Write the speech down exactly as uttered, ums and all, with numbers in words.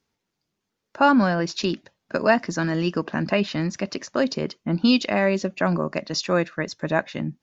Palm oil is cheap, but workers on illegal plantations get exploited and huge areas of jungle get destroyed for its production.